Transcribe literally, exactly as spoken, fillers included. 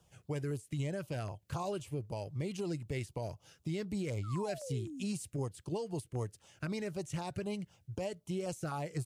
Whether it's the N F L, college football, Major League Baseball, the N B A, U F C, esports, global sports. I mean, if it's happening, BetDSI is